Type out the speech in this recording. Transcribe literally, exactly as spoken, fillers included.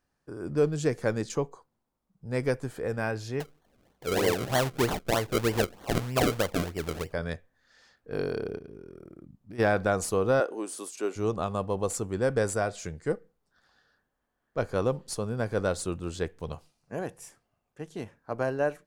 dönecek. Hani çok negatif enerji herkes fark edecek. Onlar da fark edecek. Hani bir yerden sonra huysuz çocuğun ana babası bile bezer çünkü. Bakalım Sony ne kadar sürdürecek bunu. Evet. Peki haberler